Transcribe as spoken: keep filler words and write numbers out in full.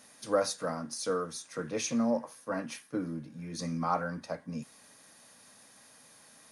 This restaurant serves traditional French food using modern techniques.